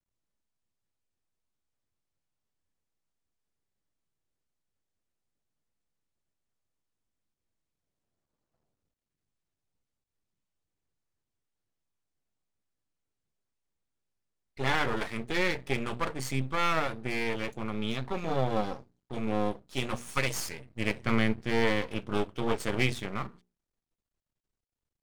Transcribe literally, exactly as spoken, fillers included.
Claro, la gente que no participa de la economía como, como quien ofrece directamente el producto o el servicio, ¿no?